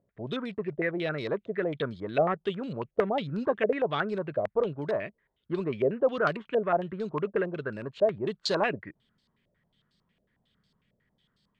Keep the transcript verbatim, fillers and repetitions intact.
புது வீட்டுக்கு தேவையான எலக்ட்ரிக்கல் ஐட்டம் எல்லாத்தையும் மொத்தமா இந்த கடையில வாங்கினதுக்கு அப்புறம் கூட இவங்க எந்த ஒரு அடிஷனல் வாரண்டியும் கொடுக்கலங்கிறத நினைச்சா எரிச்சலா இருக்கு.